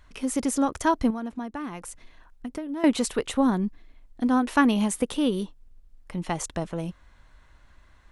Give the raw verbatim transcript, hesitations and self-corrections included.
because it is locked up in one of my bags. I don't know just which one, and Aunt Fanny has the key," confessed Beverly.